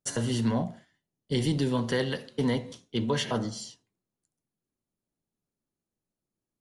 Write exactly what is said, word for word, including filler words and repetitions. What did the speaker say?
vivement, et vit devant elle Keinec et Boishardy.